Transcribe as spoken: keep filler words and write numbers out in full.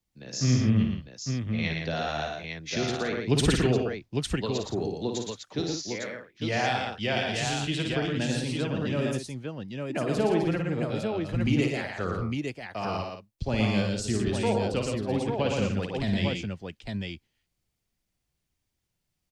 Mm-hmm. Mm-hmm. And uh, and she looks great. Looks pretty cool. Great. Looks pretty looks cool. cool. Looks looks cool. Looks scary. Yeah, yeah. yeah. She's, she's a yeah. pretty menacing villain. You know, menacing villain. You know, it's, you know, it's always whenever you know, it's always a comedic actor, comedic actor uh, playing a serious role. It's always the question of like, can they?